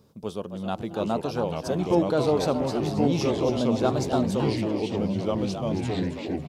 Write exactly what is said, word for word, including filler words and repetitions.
Upozorňujem napríklad na to, že ceny poukazov sa môžu znížiť odmeny zamestnancov.